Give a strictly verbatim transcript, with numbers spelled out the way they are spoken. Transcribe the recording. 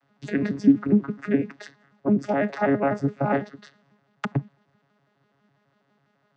ist intensiv genug gepflegt und sei teilweise veraltet.